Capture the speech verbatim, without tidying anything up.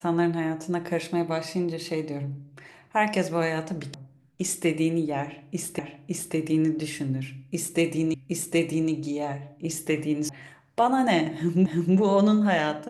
İnsanların hayatına karışmaya başlayınca şey diyorum. Herkes bu hayata bir istediğini yer, ister, istediğini düşünür, istediğini istediğini giyer, istediğini bana ne? Bu onun hayatı.